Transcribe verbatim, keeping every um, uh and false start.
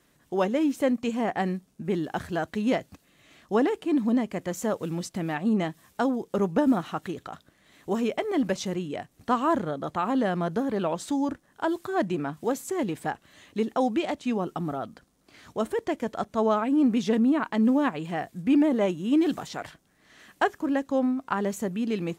وليس انتهاء بالأخلاقيات. ولكن هناك تساؤل مستمعين أو ربما حقيقة، وهي أن البشرية تعرضت على مدار العصور القادمة والسالفة للأوبئة والأمراض، وفتكت الطواعين بجميع أنواعها بملايين البشر. أذكر لكم على سبيل المثال